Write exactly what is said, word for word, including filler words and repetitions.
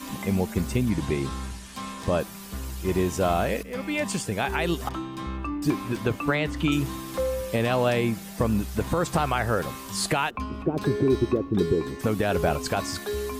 and will continue to be. But it is, uh, it, it'll be interesting. I, I the, the Franzke in L A from the, the first time I heard him. Scott. Scott's as good as it gets in the business. No doubt about it. Scott's